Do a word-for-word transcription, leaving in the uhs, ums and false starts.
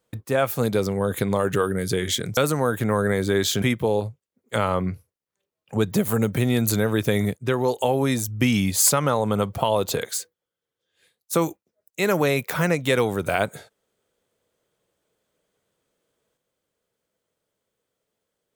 It definitely doesn't work in large organizations. It doesn't work in organizations. People um, with different opinions and everything, there will always be some element of politics. So in a way, kind of get over that.